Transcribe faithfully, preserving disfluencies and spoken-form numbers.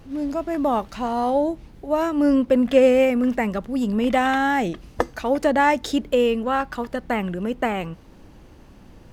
มึงก็ไปบอกเขาว่ามึงเป็นเกย์มึงแต่งกับผู้หญิงไม่ได้เขาจะได้คิดเองว่าเขาจะแต่งหรือไม่แต่ง